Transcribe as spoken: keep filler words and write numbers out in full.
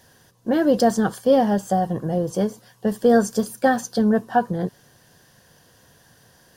Mary does not fear her servant Moses, but feels disgust and repugnance.